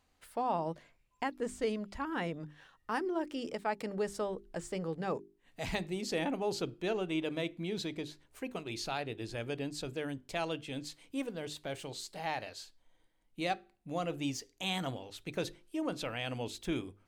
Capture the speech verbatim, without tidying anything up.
fall at the same time. I'm lucky if I can whistle a single note. And these animals' ability to make music is frequently cited as evidence of their intelligence, even their special status. Yep, one of these animals, because humans are animals too,